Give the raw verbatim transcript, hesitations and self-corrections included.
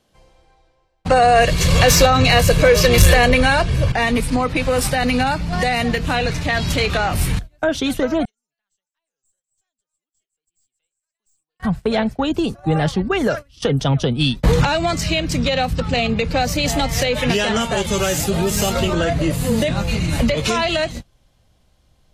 But as long as a person is standing up, and if more people are standing up, then the pilot can't take off. 二十一岁瑞飞安规定，原来是为了伸张正义。I want him to get off the plane because he's not safe in a. We are not authorized to do something like this. The, the pilot.